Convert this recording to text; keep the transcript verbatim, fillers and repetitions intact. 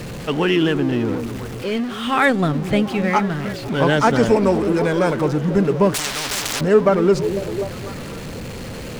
Where do you live in New York? In Harlem. Thank you very I, much. Man, I, I just want to know in Atlanta, because if you've been to Bucks, and everybody listen.